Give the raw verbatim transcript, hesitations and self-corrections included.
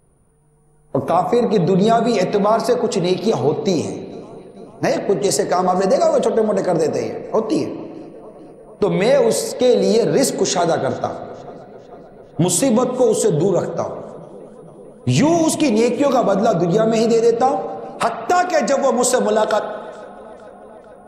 और काफिर की दुनियावी एतबार से कुछ नेकियां होती हैं, नहीं कुछ जैसे काम आपने देखा वो छोटे मोटे कर देते हैं, होती है, तो मैं उसके लिए रिस्क कुशादा करता हूं, मुसीबत को उससे दूर रखता हूं, यूं उसकी नेकियों का बदला दुनिया में ही दे देता हूं, हत्ता कि जब वो मुझसे मुलाकात